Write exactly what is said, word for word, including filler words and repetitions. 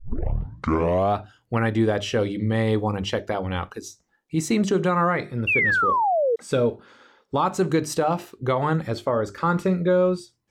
when I do that show. You may want to check that one out because he seems to have done all right in the fitness world. So lots of good stuff going as far as content goes.